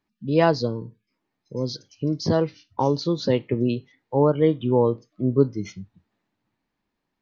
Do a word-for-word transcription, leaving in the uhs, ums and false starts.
Diazang was himself also said to be overly devout in Buddhism.